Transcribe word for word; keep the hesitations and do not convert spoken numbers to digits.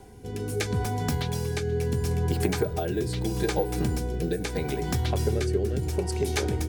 Ich bin für alles Gute offen und empfänglich. Affirmationen von Skin Learning.